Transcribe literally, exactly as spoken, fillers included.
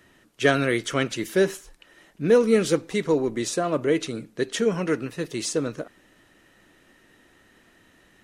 January twenty-fifth, millions of people will be celebrating the two hundred fifty-seventh